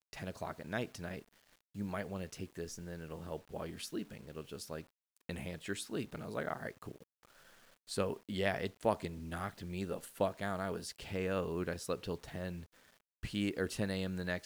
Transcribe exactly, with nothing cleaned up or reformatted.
ten o'clock at night tonight, you might want to take this and then it'll help while you're sleeping. It'll just like enhance your sleep. And I was like, all right, cool. So yeah, it fucking knocked me the fuck out. I was K O'd. I slept till ten p or ten a.m. the next